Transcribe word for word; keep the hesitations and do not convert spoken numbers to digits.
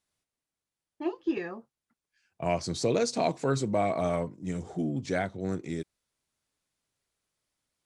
Thank you. Awesome. So let's talk first about, uh, you know, who Jacqueline is.